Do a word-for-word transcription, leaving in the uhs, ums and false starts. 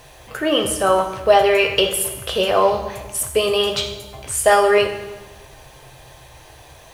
Greens, so whether it's kale, spinach, celery,